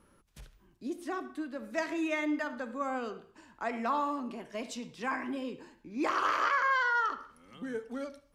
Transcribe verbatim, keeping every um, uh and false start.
It's up to the very end of the world. A long and wretched journey. Yeah! We'll, we'll,